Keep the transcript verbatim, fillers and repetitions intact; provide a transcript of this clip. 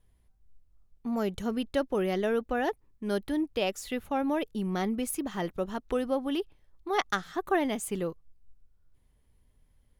মধ্যবিত্ত পৰিয়ালৰ ওপৰত নতুন টেক্স ৰিফৰ্মৰ ইমান বেছি ভাল প্ৰভাৱ পৰিব বুলি মই আশা কৰা নাছিলোঁ।